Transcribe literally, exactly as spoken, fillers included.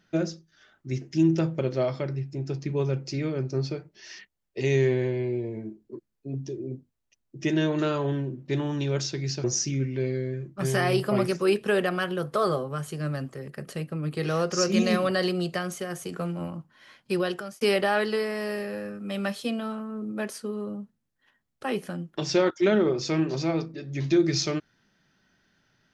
distintas para trabajar distintos tipos de archivos, entonces eh, tiene, una, un, tiene un universo quizás sensible. O sea, ahí como que podéis programarlo todo, básicamente, ¿cachai? Como que lo otro sí. tiene una limitancia así como igual considerable, me imagino, versus Python. O sea, claro, son, o sea, yo creo que son